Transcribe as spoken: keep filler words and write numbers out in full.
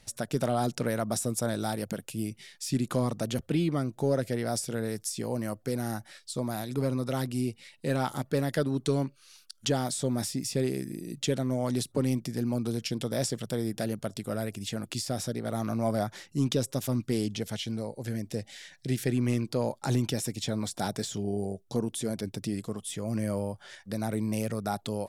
che tra l'altro era abbastanza nell'aria per chi si ricorda, già prima ancora che arrivassero le elezioni o appena insomma il governo Draghi era appena caduto, già insomma si, si, c'erano gli esponenti del mondo del centrodestra, i Fratelli d'Italia in particolare, che dicevano chissà se arriverà una nuova inchiesta fanpage, facendo ovviamente riferimento alle inchieste che c'erano state su corruzione, tentativi di corruzione o denaro in nero dato